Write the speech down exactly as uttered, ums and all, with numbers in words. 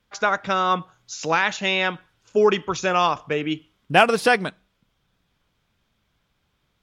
dot com slash ham, forty percent off, baby. Now to the segment.